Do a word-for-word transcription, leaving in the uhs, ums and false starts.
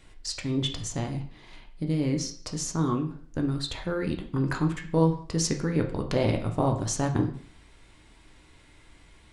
Strange to say, it is, to some, the most hurried, uncomfortable, disagreeable day of all the seven.